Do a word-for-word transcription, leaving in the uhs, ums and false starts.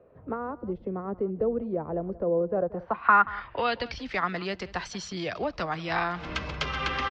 مع عقد اجتماعات دورية على مستوى وزارة الصحة وتكثيف عمليات التحسيس والتوعية.